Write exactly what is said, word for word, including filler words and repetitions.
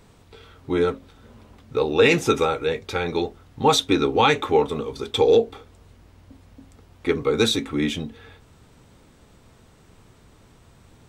where the length of that rectangle must be the y-coordinate of the top, given by this equation,